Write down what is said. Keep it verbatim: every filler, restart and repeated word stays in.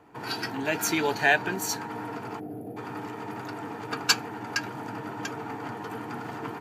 Let's see what happens.